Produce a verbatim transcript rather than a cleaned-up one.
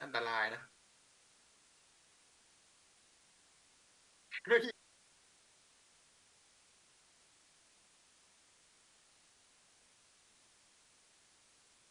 อันตรายนะเฮ้ย